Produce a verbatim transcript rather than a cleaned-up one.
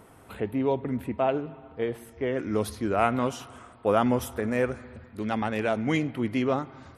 El objetivo principal es que los ciudadanos podamos tener de una manera muy intuitiva